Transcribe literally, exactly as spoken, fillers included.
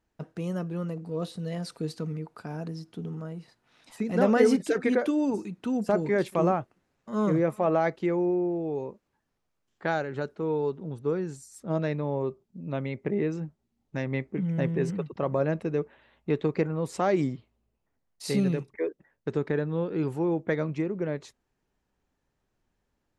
a pena abrir um negócio, né? As coisas estão meio caras e tudo mais. Sim, Ainda não, mais eu, e tu, sabe o que, e que eu- tu, e tu, sabe o que pô, eu ia te tu, falar? Eu ah, ia falar que eu, cara, eu já tô uns dois anos aí no, na minha empresa, na minha, na empresa que eu hum, tô trabalhando, entendeu? E eu tô querendo sair, você entendeu? sim, Porque eu, eu tô querendo, eu vou pegar um dinheiro grande.